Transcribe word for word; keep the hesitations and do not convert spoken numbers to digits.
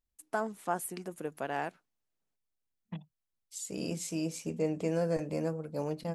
Es tan fácil de preparar. Sí, sí, sí, te entiendo, te entiendo, porque muchas